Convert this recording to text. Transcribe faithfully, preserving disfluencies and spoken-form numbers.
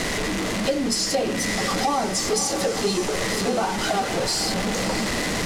in the state acquired specifically for that purpose.